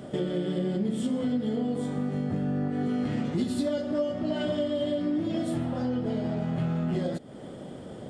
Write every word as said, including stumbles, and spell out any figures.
En mis sueños y se acopla en mi espalda.